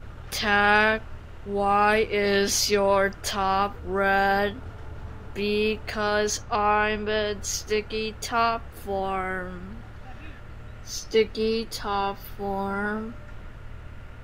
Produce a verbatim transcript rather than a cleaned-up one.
Tag, why is your top red? Because I'm in sticky top form. Sticky top form.